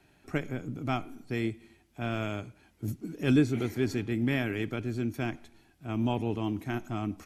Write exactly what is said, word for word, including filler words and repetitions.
about the uh, Elizabeth visiting Mary, but is in fact uh, modelled on, on